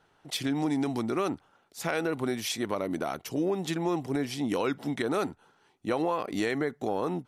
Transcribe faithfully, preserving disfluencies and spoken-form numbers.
질문 있는 분들은 사연을 보내주시기 바랍니다. 좋은 질문 보내주신 열 분께는 영화 예매권